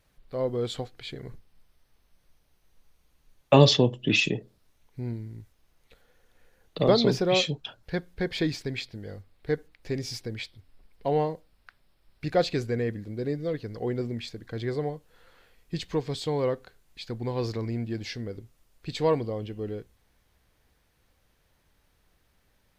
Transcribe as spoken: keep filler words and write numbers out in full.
Daha böyle soft bir şey mi? Daha soft bir şey. Hmm. Daha Ben soft bir mesela şey. hep hep şey istemiştim ya. Hep tenis istemiştim. Ama birkaç kez deneyebildim. Deneyim derken oynadım işte birkaç kez ama hiç profesyonel olarak işte buna hazırlanayım diye düşünmedim. Hiç var mı daha önce böyle?